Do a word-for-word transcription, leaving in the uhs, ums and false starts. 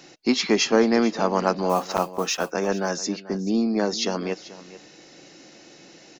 هیچ کشوری نمیتواند موفق باشد اگر نزدیک به نیمی از جمعیت